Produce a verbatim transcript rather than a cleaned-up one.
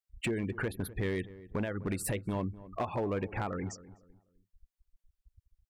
during the Christmas period when everybody's taking on a whole load of calories.